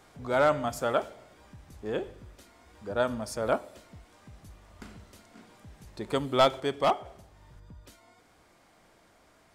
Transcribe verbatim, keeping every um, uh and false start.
garam masala eh garam masala tekemu black pepper